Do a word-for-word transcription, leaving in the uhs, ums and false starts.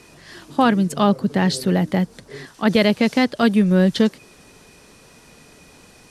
harminc alkotás született. A gyerekeket a gyümölcsök